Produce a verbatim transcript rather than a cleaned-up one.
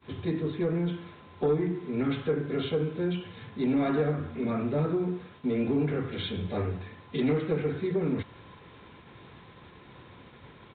instituciones hoy no estén presentes y no haya mandado ningún representante y no esté recibo en nuestro